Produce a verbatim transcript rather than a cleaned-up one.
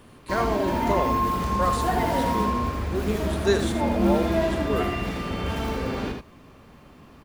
Carol thought the prosecutor's will use this to always work.